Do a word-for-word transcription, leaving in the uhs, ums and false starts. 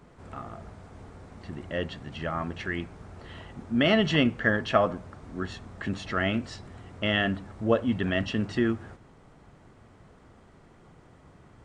uh, to the edge of the geometry. Managing parent-child constraints and what you dimension to